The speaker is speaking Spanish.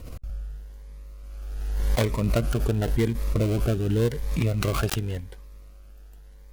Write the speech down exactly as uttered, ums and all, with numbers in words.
El contacto con la piel provoca dolor y enrojecimiento.